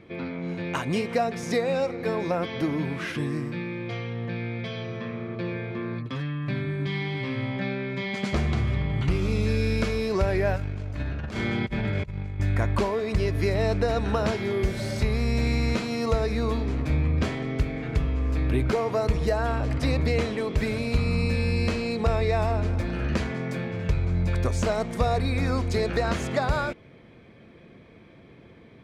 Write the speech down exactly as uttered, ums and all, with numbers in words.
Они как зеркало души. Милая, какой неведомою силою прикован я к тебе, любимая. Кто сотворил тебя, скажи?